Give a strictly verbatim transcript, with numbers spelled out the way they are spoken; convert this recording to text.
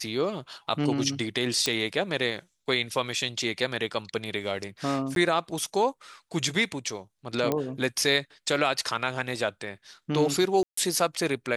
CEO, आपको कुछ हम्म। Details चाहिए क्या मेरे, कोई इन्फॉर्मेशन चाहिए क्या मेरे कंपनी रिगार्डिंग। हाँ। फिर आप उसको कुछ भी पूछो, मतलब ओ। लेट्स से चलो आज खाना खाने जाते हैं, तो हम्म। फिर वो उस हिसाब से रिप्लाई